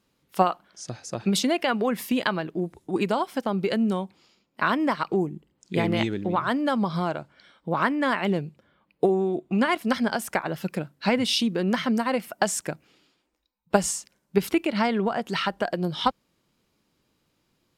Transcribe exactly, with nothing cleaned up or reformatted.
ف صح صح مش هيك أنا بقول في أمل و... وإضافة بأنه عنا عقول يعني وعنا مهارة وعنا علم وبنعرف نحن أذكى. على فكرة هيدا الشيء بأن نحن بنعرف أذكى، بس بفتكر هاي الوقت لحتى أنه نحط